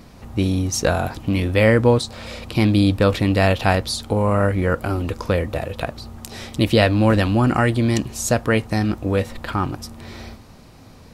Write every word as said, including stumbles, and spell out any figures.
These uh, new variables can be built-in data types or your own declared data types. And if you have more than one argument, separate them with commas.